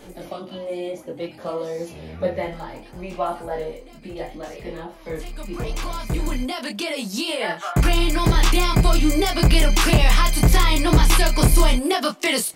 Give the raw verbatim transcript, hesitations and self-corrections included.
the funkiness, the big colors, but then like Reebok let it be athletic enough for people. You would never get a year. Praying on my downfall, you never get a prayer. Had to tie in on my circle so I never fit a